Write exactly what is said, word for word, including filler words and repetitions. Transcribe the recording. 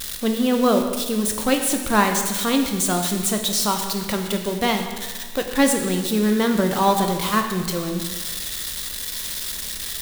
When he awoke, he was quite surprised to find himself in such a soft and comfortable bed, but presently he remembered all that had happened to him.